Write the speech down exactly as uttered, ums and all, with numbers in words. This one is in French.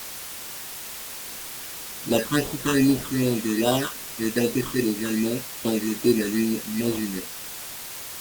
La principale influence de l'art est d'attacher les Allemands sans jeter la ligne imaginaire.